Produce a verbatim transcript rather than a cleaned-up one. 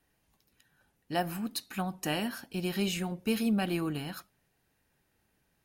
La voûte plantaire et les régions péri-malléolaires